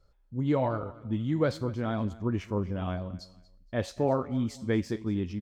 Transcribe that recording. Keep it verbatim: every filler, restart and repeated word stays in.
We are the U S Virgin Islands, British Virgin Islands, as far east basically as you